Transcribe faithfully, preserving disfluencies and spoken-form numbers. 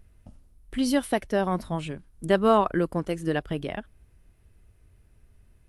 Plusieurs facteurs entrent en jeu. D'abord, le contexte de l'après-guerre.